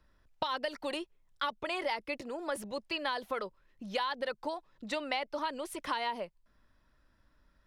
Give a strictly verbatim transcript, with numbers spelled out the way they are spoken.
ਪਾਗਲ ਕੁੜੀ, ਆਪਣੇ ਰੈਕੇਟ ਨੂੰ ਮਜ਼ਬੂਤੀ ਨਾਲ ਫੜੋ। ਯਾਦ ਰੱਖੋ ਜੋ ਮੈਂ ਤੁਹਾਨੂੰ ਸਿਖਾਇਆ ਹੈ।